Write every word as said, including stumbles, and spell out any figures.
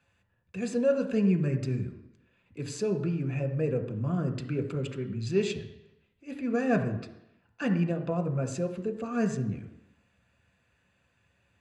There's another thing you may do, if so be you have made up a mind to be a first-rate musician. If you haven't, I need not bother myself with advising you.